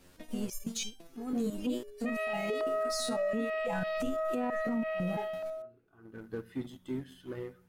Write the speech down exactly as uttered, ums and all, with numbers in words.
artistici, monili, trofei, vassoi, piatti e armatura. Under the Fugitive Slave